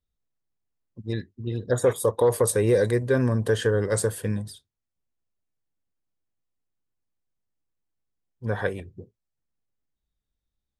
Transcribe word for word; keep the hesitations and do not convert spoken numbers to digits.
دي دي للأسف ثقافة سيئة جدا منتشرة للأسف في الناس. ده حقيقي.